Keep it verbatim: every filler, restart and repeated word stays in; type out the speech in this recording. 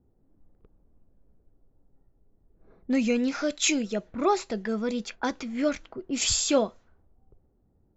Но я не хочу, я просто говорить отвертку и все.